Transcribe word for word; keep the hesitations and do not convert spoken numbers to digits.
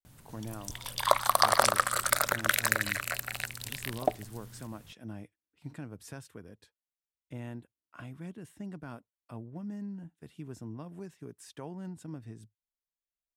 of Cornell. And I, um, I just loved his work so much, and I became kind of obsessed with it. And I read a thing about a woman that he was in love with who had stolen some of his